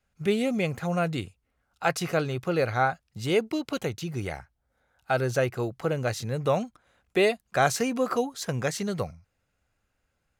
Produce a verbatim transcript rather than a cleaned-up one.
बेयो मेंथावना दि आथिखालनि फोलेरहा जेबो फोथायथि गैया आरो जायखौ फोरोंगासिनो दं बे गासैबोखौ सोंगासिनो दं।